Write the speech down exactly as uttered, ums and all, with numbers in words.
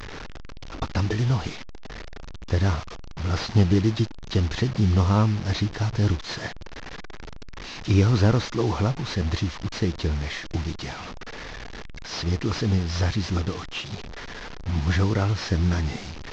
A tam byly nohy. Teda vlastně byly těm předním nohám, říkáte, ruce. I jeho zarostlou hlavu jsem dřív ucítil, než uviděl. Světlo se mi zařízlo do očí. Žoural jsem na něj.